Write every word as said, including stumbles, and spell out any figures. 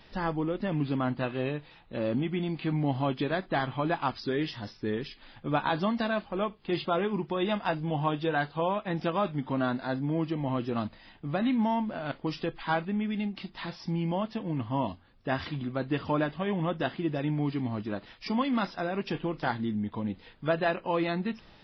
تحولات امروز منطقه میبینیم که مهاجرت در حال افزایش هستش و از آن طرف حالا کشورهای اروپایی هم از مهاجرت‌ها انتقاد میکنن، از موج مهاجران، ولی ما پشت پرده میبینیم که تصمیمات اونها دخیل و دخالت‌های اونها دخیل در این موج مهاجرت. شما این مسئله رو چطور تحلیل میکنید و در آینده